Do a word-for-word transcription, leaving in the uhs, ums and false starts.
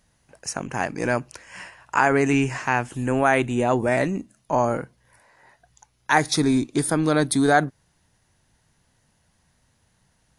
sometime, you know. I really have no idea when, or actually if I'm gonna do that.